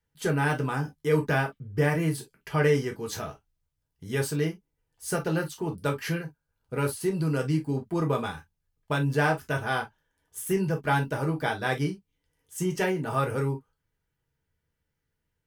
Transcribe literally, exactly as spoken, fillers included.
चनादमा एउटा ब्यारेज ठड्याइएको छ, यसले सतलजको दक्षिण र सिन्धु नदीको पूर्वमा पन्जाब तथा सिन्ध प्रान्तहरूका लागि सिँचाइ नहरहरू